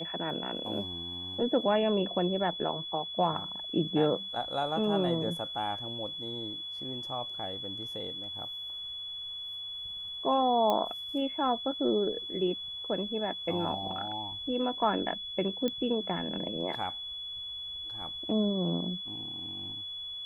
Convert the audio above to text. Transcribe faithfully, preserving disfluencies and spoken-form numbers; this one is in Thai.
ขนาดนั้นรู้สึกว่ายังมีคนที่แบบร้องเพราะกว่าอีกเยอะแล้วแล้วถ้าในเดอะสตาร์ทั้งหมดนี่ชื่นชอบใครเป็นพิเศษไหมครับก็ที่ชอบก็คือลิศคนที่แบบเป็นหมอที่เมื่อก่อนแบบเป็นคู่จิ้นกันอะไรเงี้ยครับครับอืมอืม